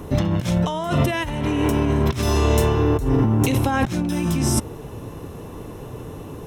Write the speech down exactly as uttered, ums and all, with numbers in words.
Oh, Daddy, if I could make you